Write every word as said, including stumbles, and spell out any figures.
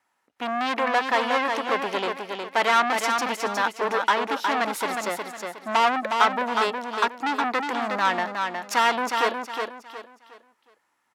പിന്നീടുള്ള കയ്യെഴുത്ത് പ്രതികളിൽ പരാമർശിച്ചിരിക്കുന്ന ഒരു ഐതിഹ്യമനുസരിച്ച് മൗണ്ട് അബുവിലെ അഗ്നികുണ്ഡത്തിൽ നിന്നാണ് ചാലൂക്യർ